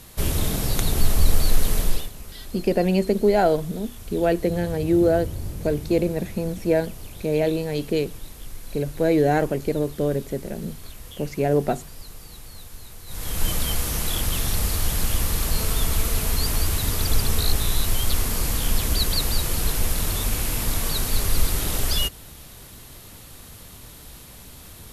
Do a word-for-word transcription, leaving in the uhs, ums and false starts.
Y que también estén cuidados, ¿no? Que igual tengan ayuda, cualquier emergencia, que hay alguien ahí que, que los pueda ayudar, cualquier doctor, etcétera, ¿no? Por si algo pasa.